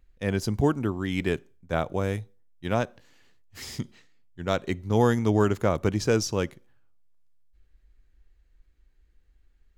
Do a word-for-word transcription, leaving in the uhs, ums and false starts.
And it's important to read it that way. You're not you're not ignoring the word of God. But he says, like,